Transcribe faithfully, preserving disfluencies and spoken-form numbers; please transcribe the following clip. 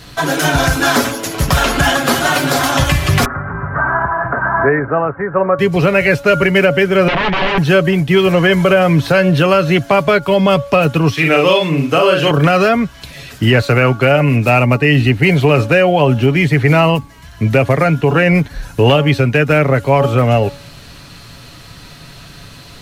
Des de les sis del matí posant aquesta primera pedra de diumenge vint-i-u de novembre amb Sant Gelasi Papa com a patrocinador de la jornada. I ja sabeu que d'ara mateix i fins les deu el judici final de Ferran Torrent, la Vicenteta Records amb el